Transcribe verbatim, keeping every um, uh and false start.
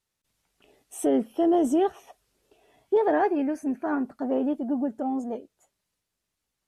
Seld tamaziɣt, yeḍra ad yili usenfar n teqbaylit deg Google Translate.